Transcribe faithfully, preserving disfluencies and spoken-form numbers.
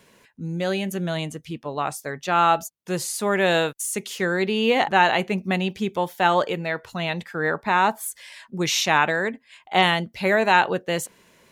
Millions and millions of people lost their jobs. The sort of security that I think many people felt in their planned career paths was shattered. And pair that with this